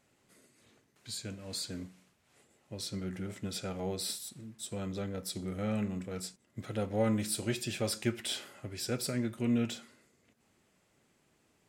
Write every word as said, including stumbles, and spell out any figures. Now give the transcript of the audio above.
ein bisschen aus dem, aus dem Bedürfnis heraus zu einem Sangha zu gehören. Und weil es in Paderborn nicht so richtig was gibt, habe ich selbst einen gegründet.